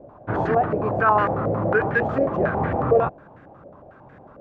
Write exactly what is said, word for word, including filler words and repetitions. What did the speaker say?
select the guitar that, that suits you. But I,